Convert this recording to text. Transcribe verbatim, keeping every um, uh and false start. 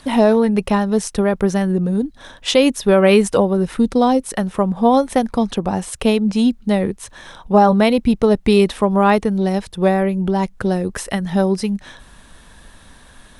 A hole in the canvas to represent the moon. Shades were raised over the footlights, and from horns and contrabass came deep notes, while many people appeared from right and left wearing black cloaks and holding